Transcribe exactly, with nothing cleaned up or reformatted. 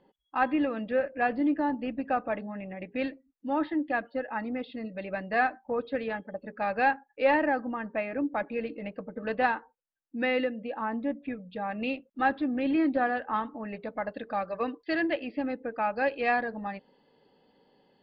அதில் ஒன்று ரஜினிகாந்த் தீபிகா படுகோனின் நடிப்பில் மோஷன் கேப்சர் அனிமேஷனில் வெளிவந்த கோச்சடியான் படத்திற்காக ஏ ஆர் ரகுமான் பெயரும் பட்டியலில் இணைக்கப்பட்டுள்ளது. மேலும் தி ஹண்ட்ரட் ஃபியூட் ஜார்னி மற்றும் மில்லியன் டாலர் ஆர்ம் உள்ளிட்ட படத்திற்காகவும் சிறந்த இசையமைப்புக்காக ஏ ஆர் ரகுமான்